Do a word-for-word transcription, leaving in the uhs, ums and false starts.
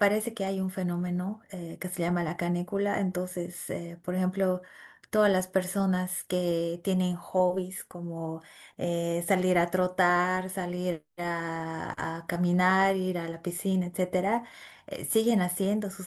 parece que hay un fenómeno eh, que se llama la canícula. Entonces, eh, por ejemplo, todas las personas que tienen hobbies como eh, salir a trotar, salir a, a caminar, ir a la piscina, etcétera, eh, siguen haciendo sus